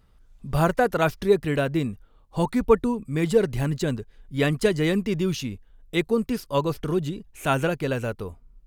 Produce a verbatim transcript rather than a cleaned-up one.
भारतात राष्ट्रीय क्रीडा दिन हॉकीपटू मेजर ध्यानचंद यांच्या जयंती दिवशी एकोणतीस ऑगस्ट रोजी साजरा केला जातो.